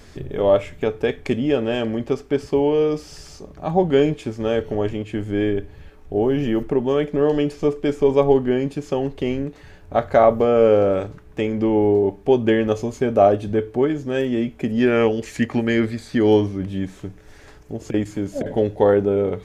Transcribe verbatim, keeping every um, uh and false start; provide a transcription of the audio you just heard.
Eu acho que até cria, né, muitas pessoas arrogantes, né, como a gente vê hoje. E o problema é que normalmente essas pessoas arrogantes são quem acaba tendo poder na sociedade depois, né, e aí cria um ciclo meio vicioso disso. Não sei se você é. concorda